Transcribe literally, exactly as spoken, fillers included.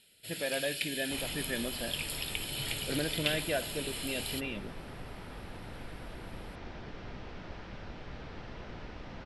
Paradise की बिरयानी काफ़ी famous है, पर मैंने सुना है कि आजकल उतनी अच्छी नहीं है वो।